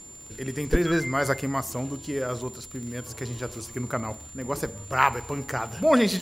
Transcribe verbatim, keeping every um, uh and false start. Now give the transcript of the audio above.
Ele tem três vezes mais a queimação do que as outras pimentas que a gente já trouxe aqui no canal. O negócio é brabo, é pancada. Bom, gente,